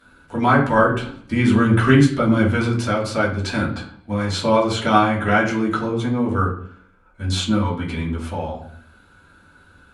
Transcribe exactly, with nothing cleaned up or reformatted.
For my part, these were increased by my visits outside the tent, when I saw the sky gradually closing over and snow beginning to fall.